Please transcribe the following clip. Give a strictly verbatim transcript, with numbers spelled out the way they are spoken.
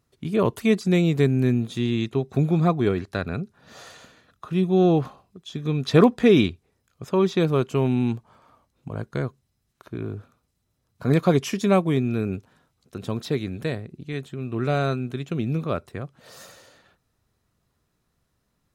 이게 어떻게 진행이 됐는지도 궁금하고요, 일단은. 그리고 지금 제로페이 서울시에서 좀 뭐랄까요, 그 강력하게 추진하고 있는 어떤 정책인데 이게 지금 논란들이 좀 있는 것 같아요.